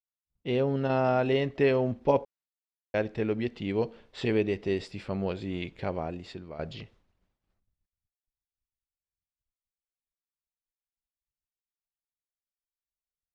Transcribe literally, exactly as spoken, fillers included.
e una lente un po' più magari teleobiettivo se vedete sti famosi cavalli selvaggi.